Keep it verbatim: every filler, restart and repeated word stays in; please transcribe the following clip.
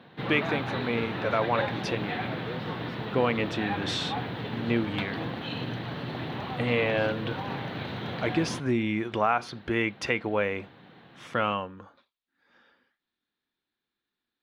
Big thing for me that I want to continue going into this new year. And I guess the last big takeaway from